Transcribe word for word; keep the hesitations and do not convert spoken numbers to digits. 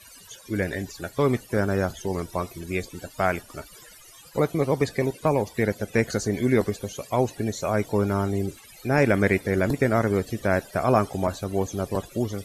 Ylen entisenä toimittajana ja Suomen Pankin viestintäpäällikkönä. Olet myös opiskellut taloustiedettä Texasin yliopistossa Austinissa aikoinaan, niin näillä meriteillä, miten arvioit sitä, että Alankomaissa vuosina